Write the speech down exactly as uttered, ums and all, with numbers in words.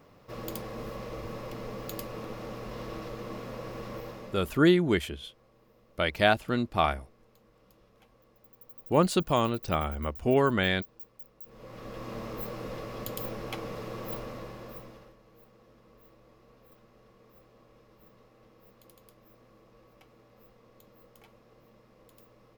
The Three Wishes by Catherine Pyle. Once upon a time, a poor man